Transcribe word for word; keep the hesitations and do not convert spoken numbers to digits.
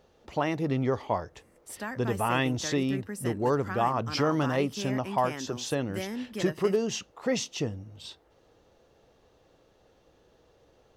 planted in your heart. Start the divine seed, the Word of God, germinates in the hearts of sinners to produce Christians.